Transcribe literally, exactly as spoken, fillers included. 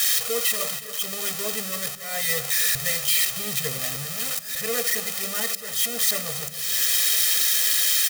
počela po srećom ove godine, ona traje već duže vremena. Hrvatska diplomacija sustavno